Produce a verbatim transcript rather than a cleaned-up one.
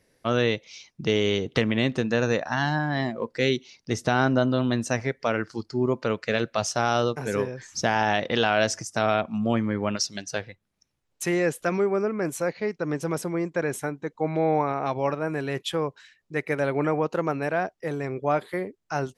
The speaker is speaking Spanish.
¿no? De, de terminé de entender de, ah, ok, le estaban dando un mensaje para el futuro, pero que era el pasado, Así pero, o es. sea, eh, la verdad es que estaba muy, muy bueno ese mensaje. Sí, está muy bueno el mensaje y también se me hace muy interesante cómo a- abordan el hecho de que de alguna u otra manera el lenguaje, al